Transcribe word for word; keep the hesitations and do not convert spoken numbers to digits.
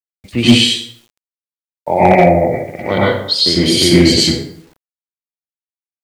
Puis, en... ouais, c'est...